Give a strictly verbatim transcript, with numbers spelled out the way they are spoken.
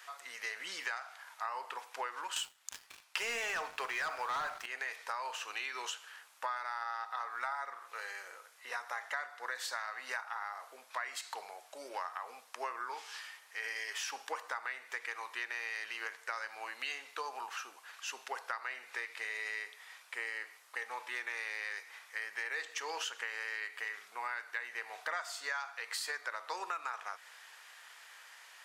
y de vida a otros pueblos? ¿Qué autoridad moral tiene Estados Unidos para hablar eh, y atacar por esa vía a un país como Cuba, a un pueblo eh, supuestamente que no tiene libertad de movimiento, su, supuestamente que, que, que no tiene eh, derechos, que, que no hay democracia, etcétera? Toda una narrativa.